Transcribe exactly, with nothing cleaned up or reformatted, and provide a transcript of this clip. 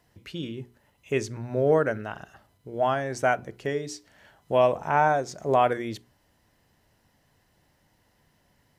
P is more than that. Why is that the case? Well, as a lot of these